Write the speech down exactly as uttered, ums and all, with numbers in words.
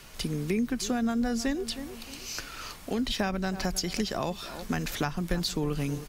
Winkel zueinander sind. Und ich habe dann tatsächlich auch meinen flachen Benzolring.